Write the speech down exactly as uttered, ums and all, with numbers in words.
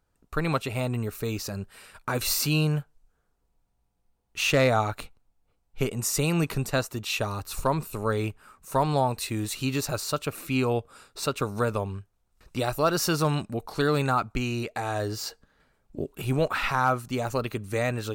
pretty much a hand in your face. And I've seen Shayok hit insanely contested shots from three, from long twos. He just has such a feel, such a rhythm. The athleticism will clearly not be as, well, he won't have the athletic advantage like